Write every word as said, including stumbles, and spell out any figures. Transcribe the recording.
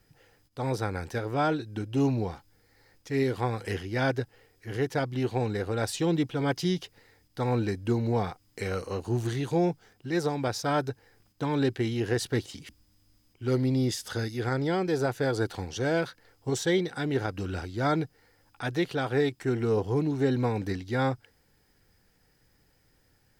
dans un intervalle de deux mois. Téhéran et Riyad rétabliront les relations diplomatiques dans les deux mois et rouvriront les ambassades dans les pays respectifs. Le ministre iranien des Affaires étrangères, Hossein Amir-Abdollahian, a déclaré que le renouvellement des liens